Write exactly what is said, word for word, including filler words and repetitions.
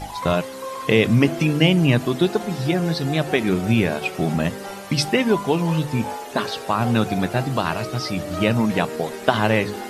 Star, ε, με την έννοια του ότι όταν πηγαίνουν σε μια περιοδεία, ας πούμε, πιστεύει ο κόσμος ότι τα σπάνε, ότι μετά την παράσταση βγαίνουν για ποτάρες,